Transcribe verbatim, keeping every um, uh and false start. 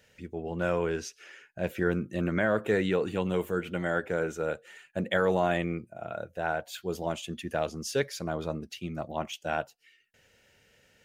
people will know is if you're in, in America, you'll you'll know Virgin America is a an airline uh, that was launched in two thousand six, and I was on the team that launched that